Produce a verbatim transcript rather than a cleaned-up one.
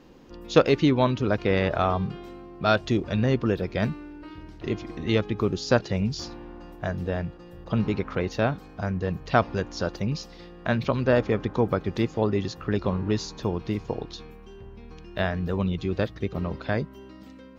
So if you want to like a um uh, to enable it again, if you have to go to settings and then configure creator and then tablet settings, and from there if you have to go back to default, you just click on restore default, and when you do that, click on OK.